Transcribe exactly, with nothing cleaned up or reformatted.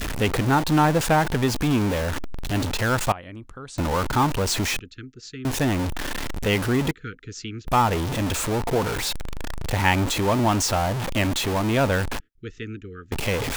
They could not deny the fact of his being there, and to terrify any person or accomplice who should attempt the same thing, they agreed to cut Cassim's body into four quarters, to hang two on one side and two on the other within the door of the cave.